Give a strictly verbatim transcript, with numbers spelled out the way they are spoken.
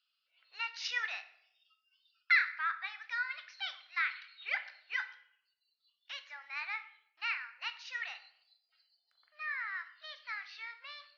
Let's shoot it. I thought they were going extinct, like, yup, yup. It don't matter. Now, let's shoot it. No, please don't shoot me.